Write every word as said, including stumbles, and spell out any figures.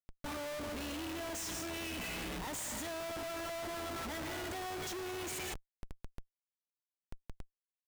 Be as free as the world and the trees.